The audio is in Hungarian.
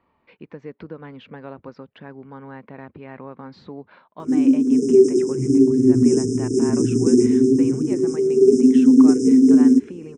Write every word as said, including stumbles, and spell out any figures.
Itt azért tudományos megalapozottságú manuálterápiáról van szó, amely egyébként egy holisztikus szemlélettel párosul, de én úgy érzem, hogy még mindig sokan talán fél